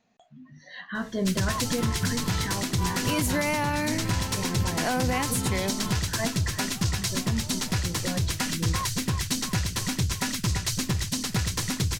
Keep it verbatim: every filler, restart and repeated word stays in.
Auf dem Dorf gibt es Kriegsschauplätze. Israel. Oh, that's true.